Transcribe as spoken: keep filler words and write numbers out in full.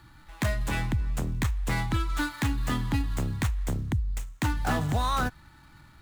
I want